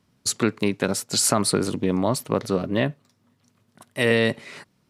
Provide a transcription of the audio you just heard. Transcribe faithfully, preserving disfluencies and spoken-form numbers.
sprytnie i teraz też sam sobie zrobiłem most, bardzo ładnie.